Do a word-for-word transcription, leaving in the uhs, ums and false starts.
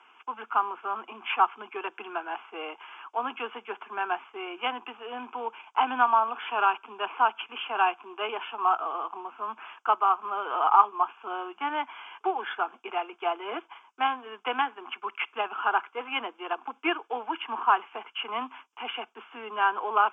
Respublikamızın inkişafını görə bilməməsi, onu gözə götürməməsi, yəni bizim bu əmin-amanlıq şəraitində, sakitlik şəraitində yaşamağımızın qabağını alması, yəni bu uçdan irəli gəlir. Mən deməzdim ki, bu kütləvi xarakter, yenə deyirəm, bu bir ovuc müxalifətçinin təşəbbüsü ilə olar.